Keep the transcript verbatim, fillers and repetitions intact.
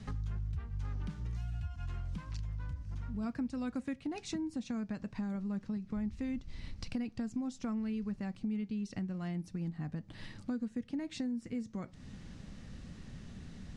Welcome to Local Food Connections, a show about the power of locally grown food to connect us more strongly with our communities and the lands we inhabit. Local Food Connections is brought...